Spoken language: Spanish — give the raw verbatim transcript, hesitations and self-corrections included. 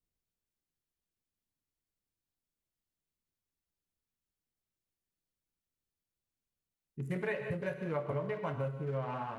¿Y siempre, siempre has ido a Colombia cuando has ido a,